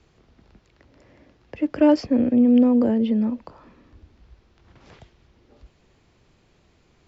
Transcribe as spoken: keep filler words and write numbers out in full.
прекрасно но немного одиноко